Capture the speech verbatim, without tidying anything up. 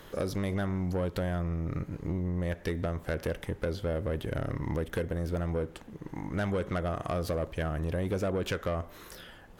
az még nem volt olyan mértékben feltérképezve, vagy, vagy körbenézve nem volt, nem volt meg az alapja annyira. Igazából csak a